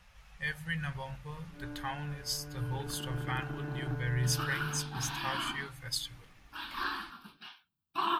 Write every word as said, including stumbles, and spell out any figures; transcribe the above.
Every November, the town is the host of annual Newberry Springs Pistachio Festival.